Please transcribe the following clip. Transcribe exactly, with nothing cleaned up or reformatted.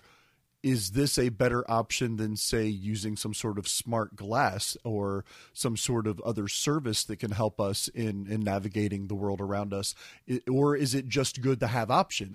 is this a better option than, say, using some sort of smart glass or some sort of other service that can help us in, in navigating the world around us? Or is it just good to have options?